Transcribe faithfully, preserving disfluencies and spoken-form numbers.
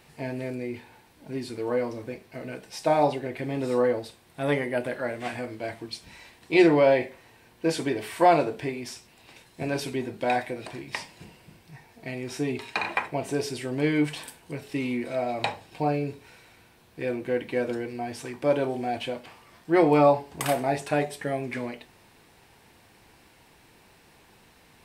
And then the these are the rails, I think. Oh no, the stiles are going to come into the rails. I think I got that right. I might have them backwards. Either way, this would be the front of the piece, and this would be the back of the piece. And you'll see, once this is removed with the um, plane, it'll go together in nicely, but it'll match up real well. We'll have a nice, tight, strong joint.